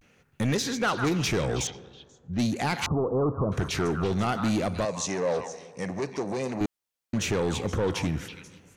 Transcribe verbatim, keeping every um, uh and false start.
And this is not wind chills. The actual air temperature will not be above zero, and with the wind, we have wind chills approaching